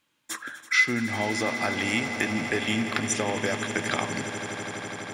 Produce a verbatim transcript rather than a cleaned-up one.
Schönhauser Allee in Berlin-Prenzlauer Berg begraben.